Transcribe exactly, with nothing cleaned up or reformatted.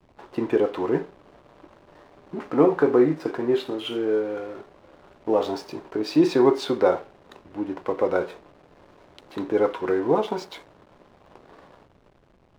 температуры. И пленка боится, конечно же, влажности. То есть если вот сюда будет попадать температура и влажность,